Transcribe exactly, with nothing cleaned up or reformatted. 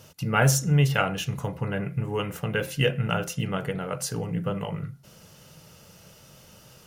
Die meisten mechanischen Komponenten wurden von der vierten Altima-Generation übernommen.